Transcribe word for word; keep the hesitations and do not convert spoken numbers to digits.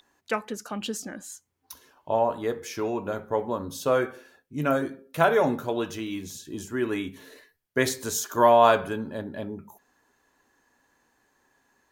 doctor's consciousness? Oh, yep, sure, no problem. So, you know, cardio-oncology is, is really best described and, and, and